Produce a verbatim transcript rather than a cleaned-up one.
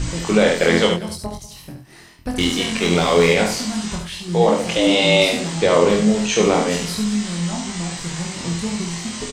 Quello è reso física no veas porque te abre mucho la mente.